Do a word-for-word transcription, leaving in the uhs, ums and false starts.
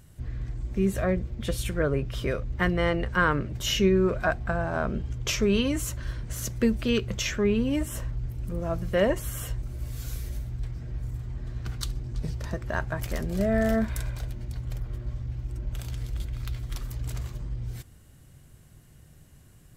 These are just really cute. And then um, two uh, um, trees, spooky trees. Love this. Put that back in there.